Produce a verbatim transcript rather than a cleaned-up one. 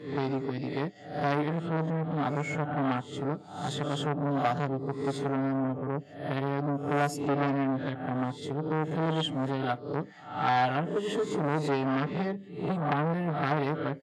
তৈরি করে দেয়। তাই এর ফলে একদম আদর্শ একটা মাঠ ছিল, আশেপাশে কোনো বাধা বিপত্তি ছিল না, মনে করো একদম খোলা স্টেডিয়ামের মতো একটা মাঠ ছিল, তো খেলে বেশ মজাই লাগতো। আর আরেকটা বিষয় ছিল যে মাঠের ঠিক বাউন্ডারির বাইরে